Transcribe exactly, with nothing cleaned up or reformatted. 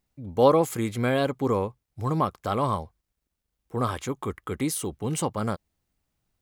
बरो फ्रिज मेळ्ळ्यार पुरो म्हूण मागतालों हांव, पूण हाच्यो कटकटी सोंपून सोंपनात.